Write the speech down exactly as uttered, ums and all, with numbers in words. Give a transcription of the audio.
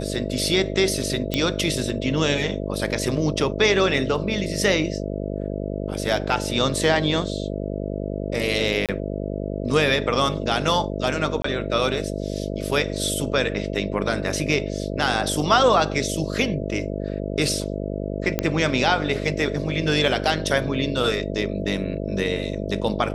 sesenta y siete, sesenta y ocho y sesenta y nueve, o sea que hace mucho, pero en el dos mil dieciséis, o sea casi once años, eh, nueve, perdón, ganó, ganó una Copa Libertadores y fue súper este, importante. Así que nada, sumado a que su gente es gente muy amigable, gente, es muy lindo de ir a la cancha, es muy lindo de, de, de, de, de compartir.